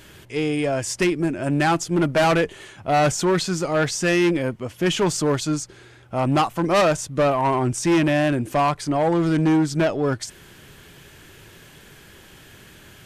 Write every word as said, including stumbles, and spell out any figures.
a uh, statement announcement about it. Uh, sources are saying, uh, official sources, um, not from us, but on, on C N N and Fox and all over the news networks,